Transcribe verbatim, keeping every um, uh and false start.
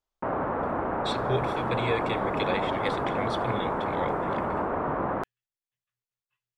Support for video game regulation has a class been linked in our article.